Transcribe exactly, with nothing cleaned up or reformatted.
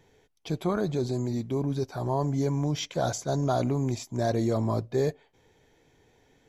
چطور اجازه میدی دو روز تمام یه موش که اصلا معلوم نیست نره یا ماده